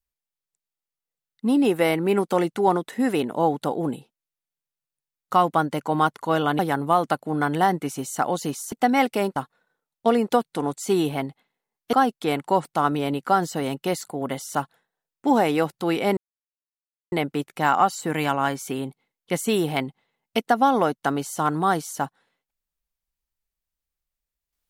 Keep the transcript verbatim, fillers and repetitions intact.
Niniveen minut oli tuonut hyvin outo uni. Kaupantekomatkoillani ajan valtakunnan läntisissä osissa, että melkein olin tottunut siihen, että kaikkien kohtaamieni kansojen keskuudessa puhe johtui ennen pitkää assyrialaisiin ja siihen, että valloittamissaan maissa